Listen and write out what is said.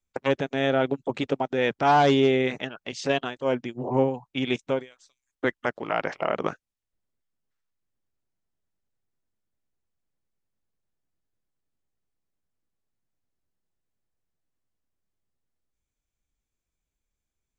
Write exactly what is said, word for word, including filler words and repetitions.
puede tener algún poquito más de detalle en la escena y todo el dibujo y la historia son espectaculares, la verdad.